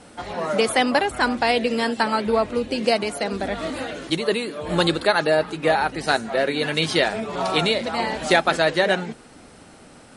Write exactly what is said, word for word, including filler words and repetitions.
Desember sampai dengan tanggal dua puluh tiga Desember. Jadi tadi menyebutkan ada tiga artisan dari Indonesia. Ini benar. Siapa saja dan